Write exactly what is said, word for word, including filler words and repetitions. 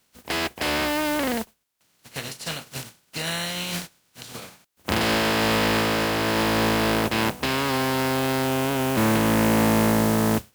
Okay, let's turn up the gain as well.